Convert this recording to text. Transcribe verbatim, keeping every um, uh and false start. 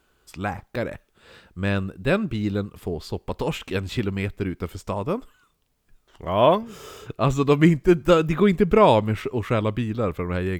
läkare. Men den bilen får soppatorsk en kilometer utanför staden. Ja. Alltså de är inte, det går inte bra med att stjäla bilar för de här gängen.